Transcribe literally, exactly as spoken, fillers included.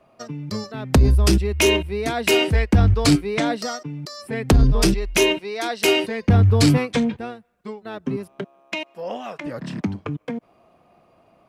Na brisa onde tu viaja, sentando viaja, sentando onde tu viaja, sentando, sentando na brisa. Porra, Teatito.